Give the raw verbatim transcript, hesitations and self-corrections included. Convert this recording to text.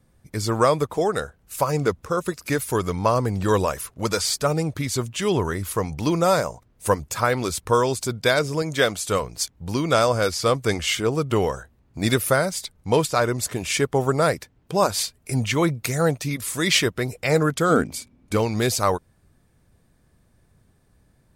is around the corner. Find the perfect gift for the mom in your life with a stunning piece of jewelry from Blue Nile. From timeless pearls to dazzling gemstones, Blue Nile has something she'll adore. Need it fast? Most items can ship overnight. Plus, enjoy guaranteed free shipping and returns. Don't miss our